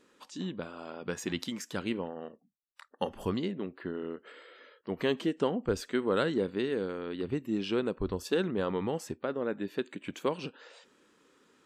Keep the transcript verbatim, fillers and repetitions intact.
bah, bah c'est les Kings qui arrivent en, en premier, donc, euh, donc inquiétant parce que voilà, il y avait, euh, il y avait des jeunes à potentiel, mais à un moment, c'est pas dans la défaite que tu te forges.